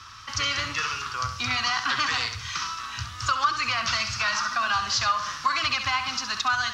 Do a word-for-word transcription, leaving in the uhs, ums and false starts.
David, get him in the door. You hear that? They're big. So once again, thanks guys for coming on the show. We're going to get back into the Twilight